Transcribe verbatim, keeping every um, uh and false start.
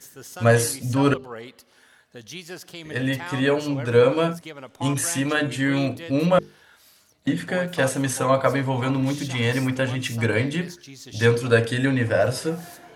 mas dura... ele cria um drama em cima de um, uma específica, que essa missão acaba envolvendo muito dinheiro e muita gente grande dentro daquele universo.